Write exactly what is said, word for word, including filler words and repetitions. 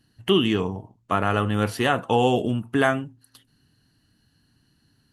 estudio para la universidad o un plan